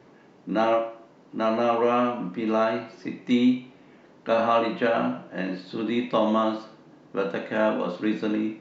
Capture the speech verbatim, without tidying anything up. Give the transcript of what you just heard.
Naraina Pillai, Siti Khalijah and Sudhir Thomas Vadaketh was recently